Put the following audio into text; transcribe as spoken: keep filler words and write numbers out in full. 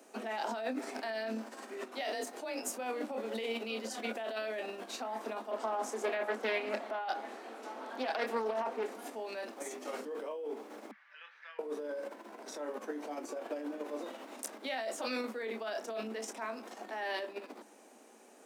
play at home. Um, yeah, there's points where we probably needed to be better and sharpen up our passes and everything, but yeah, overall we're happy with the performance. Your goal was a sort of a pre-planned set play in there, was it? Yeah, it's something we've really worked on this camp. Um,